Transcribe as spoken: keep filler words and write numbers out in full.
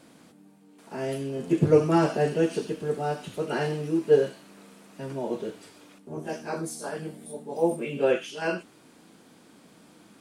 ein Diplomat, ein deutscher Diplomat von einem Jude ermordet. Und da kam es zu einem Pogrom in Deutschland.